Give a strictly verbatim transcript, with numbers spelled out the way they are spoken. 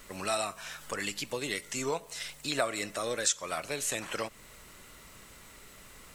formulada por el equipo directivo y la orientadora escolar del centro,